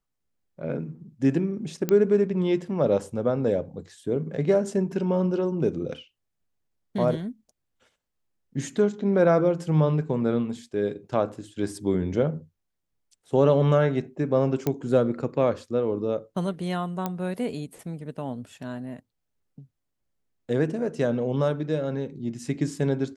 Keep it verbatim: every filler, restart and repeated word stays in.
Yani dedim işte böyle böyle bir niyetim var aslında, ben de yapmak istiyorum. E gel seni tırmandıralım dediler. Hı Harika. hı. üç dört gün beraber tırmandık onların işte tatil süresi boyunca. Sonra onlar gitti, bana da çok güzel bir kapı açtılar orada. Sana bir yandan böyle eğitim gibi de olmuş yani. Evet evet, yani onlar bir de hani yedi sekiz senedir